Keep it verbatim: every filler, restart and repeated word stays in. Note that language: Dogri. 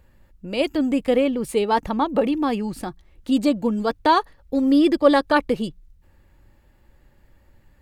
में तुं'दी घरेलू सेवा थमां बड़ी मायूस आं की जे गुणवत्ता उम्मीद कोला घट्ट ही।